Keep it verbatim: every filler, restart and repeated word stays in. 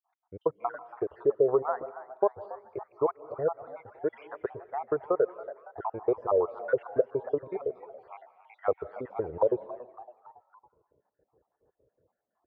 More ships could ship overnight. Plus, it's going to guarantee free shipping and returns. Don't miss our special episode deal. Have a season medicine.